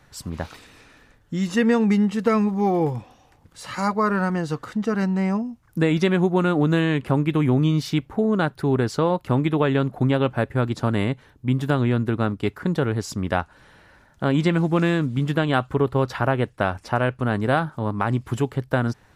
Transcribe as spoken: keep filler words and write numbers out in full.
있습니다. 이재명 민주당 후보 사과를 하면서 큰절했네요. 네, 이재명 후보는 오늘 경기도 용인시 포은아트홀에서 경기도 관련 공약을 발표하기 전에 민주당 의원들과 함께 큰절을 했습니다. 어, 이재명 후보는 민주당이 앞으로 더 잘하겠다, 잘할 뿐 아니라 어, 많이 부족했다는